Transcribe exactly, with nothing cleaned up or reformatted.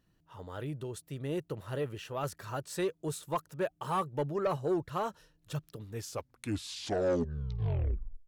हमारी दोस्ती में तुम्हारे विश्वासघात से उस वक्त मैं आग बबूला हो उठा जब तुमने सबके सामने